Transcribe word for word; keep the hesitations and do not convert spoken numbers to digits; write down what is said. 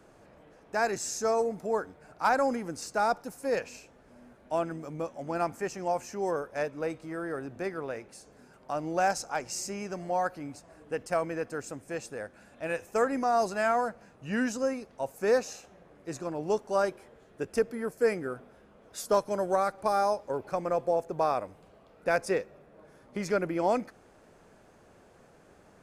That is so important. I don't even stop to fish on when I'm fishing offshore at Lake Erie or the bigger lakes unless I see the markings that tell me that there's some fish there. And at thirty miles an hour, usually a fish is going to look like the tip of your finger stuck on a rock pile or coming up off the bottom. That's it. He's going to be on